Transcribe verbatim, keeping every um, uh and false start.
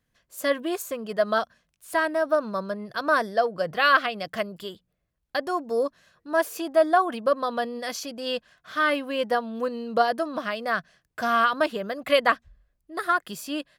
ꯁꯔꯕꯤꯁꯁꯤꯡꯒꯤꯗꯃꯛ ꯆꯥꯟꯅꯕ ꯃꯃꯟ ꯑꯃ ꯂꯧꯒꯗ꯭ꯔꯥ ꯍꯥꯏꯅ ꯈꯟꯈꯤ, ꯑꯗꯨꯕꯨ ꯃꯁꯤꯗ ꯂꯧꯔꯤꯕ ꯃꯃꯟ ꯑꯁꯤꯗꯤ ꯍꯥꯏꯋꯦꯗ ꯃꯨꯟꯕ ꯑꯗꯨꯝ ꯍꯥꯏꯅ ꯀꯥ ꯑꯃ ꯍꯦꯟꯃꯟꯈ꯭ꯔꯦꯗꯥ! ꯅꯍꯥꯛꯀꯤꯁꯤ